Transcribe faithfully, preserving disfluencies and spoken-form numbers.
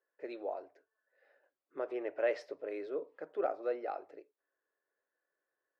che di Walt, ma viene presto preso, catturato dagli altri.